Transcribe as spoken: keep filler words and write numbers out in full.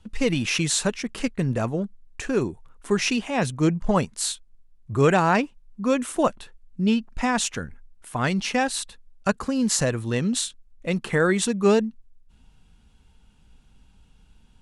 Pity she's such a kickin' devil, too, for she has good points. Good eye, good foot, neat pastern, fine chest, a clean set of limbs, and carries a good